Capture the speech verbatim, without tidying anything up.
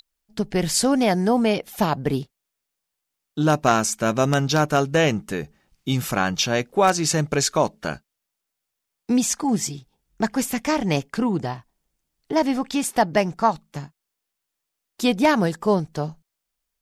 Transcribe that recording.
Otto persone a nome Fabbri. La pasta va mangiata al dente. In Francia è quasi sempre scotta. Mi scusi, ma questa carne è cruda. L'avevo chiesta ben cotta. Chiediamo il conto?